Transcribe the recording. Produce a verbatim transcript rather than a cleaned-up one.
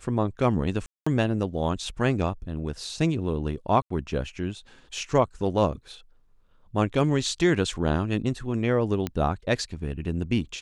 From Montgomery, the four men in the launch sprang up and with singularly awkward gestures struck the lugs. Montgomery steered us round and into a narrow little dock excavated in the beach.